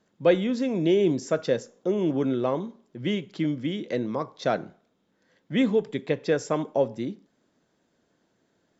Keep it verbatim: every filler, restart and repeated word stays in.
By using names such as Ng Woon Lam, Wee Kim Wee, and Mark Chan, we hope to capture some of the